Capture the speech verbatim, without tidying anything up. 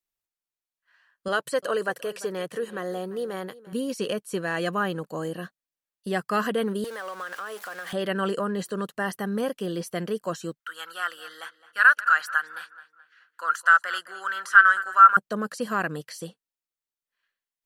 Lapset olivat keksineet ryhmälleen nimen Viisi etsivää ja vainukoira, ja kahden viime loman aikana heidän oli onnistunut päästä merkillisten rikosjuttujen jäljille ja ratkaista ne, konstaapeli Goonin sanoin kuvaamattomaksi harmiksi.